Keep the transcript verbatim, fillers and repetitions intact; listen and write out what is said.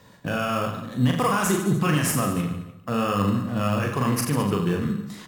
neprochází úplně snadným ekonomickým obdobím